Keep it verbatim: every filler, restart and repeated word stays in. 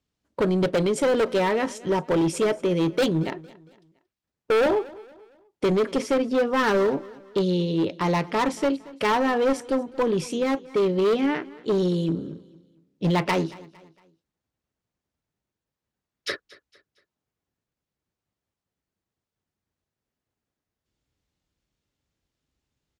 con independencia de lo que hagas, la policía te detenga, o tener que ser llevado eh, a la cárcel cada vez que un policía te vea eh, en la calle.